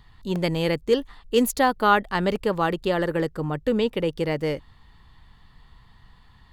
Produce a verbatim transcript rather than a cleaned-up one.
இந்த நேரத்தில் இன்ஸ்டாகார்ட் அமெரிக்க வாடிக்கையாளர்களுக்கு மட்டுமே கிடைக்கிறது.